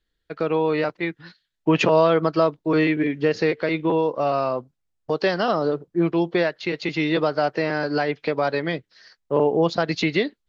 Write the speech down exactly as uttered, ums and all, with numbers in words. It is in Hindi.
करो या फिर कुछ और, मतलब कोई भी- जैसे कई गो आ, होते हैं ना यूट्यूब पे, अच्छी अच्छी चीजें बताते हैं लाइफ के बारे में, तो वो सारी चीजें